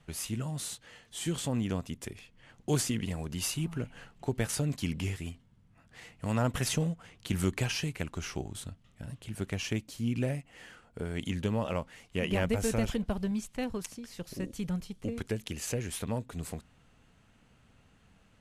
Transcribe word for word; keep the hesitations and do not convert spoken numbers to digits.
le silence sur son identité, aussi bien aux disciples qu'aux personnes qu'il guérit. Et on a l'impression qu'il veut cacher quelque chose, hein, qu'il veut cacher qui il est. Euh, il demande. Alors, il y a, y a un passage. Peut-être une part de mystère aussi sur cette ou, identité. Ou peut-être qu'il sait justement que nous fonctionnons